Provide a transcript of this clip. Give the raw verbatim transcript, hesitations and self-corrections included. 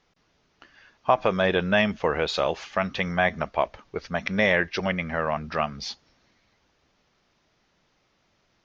Hopper made a name for herself fronting Magnapop, with McNair joining her on drums.